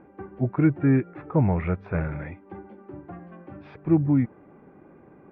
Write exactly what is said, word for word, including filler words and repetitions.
ukryty w komorze celnej. Spróbuj